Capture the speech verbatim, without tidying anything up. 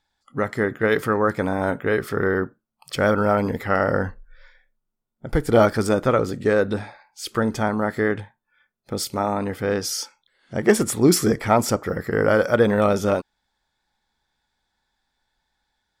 record, great for working out, great for driving around in your car. I picked it out because I thought it was a good springtime record. Put a smile on your face. I guess it's loosely a concept record. I, I didn't realize that.